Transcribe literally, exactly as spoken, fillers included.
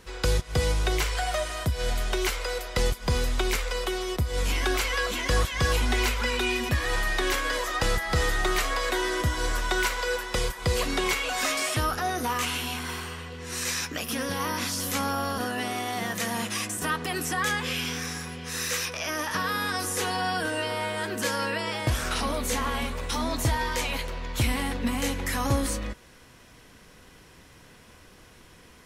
Make it last forever. Stop in time. Yeah, I'm surrendering. Hold tight, hold tight. Chemicals.